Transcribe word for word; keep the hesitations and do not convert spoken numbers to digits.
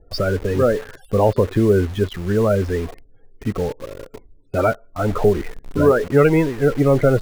side of things. Right. But also too is just realizing people uh, that I, I'm Cody. Right. right. You know what I mean? You know, you know what I'm trying to